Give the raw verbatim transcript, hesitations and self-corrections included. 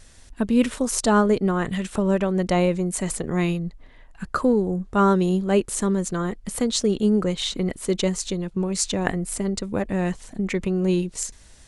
A beautiful starlit night had followed on the day of incessant rain. A cool, balmy, late summer's night, essentially English in its suggestion of moisture and scent of wet earth and dripping leaves.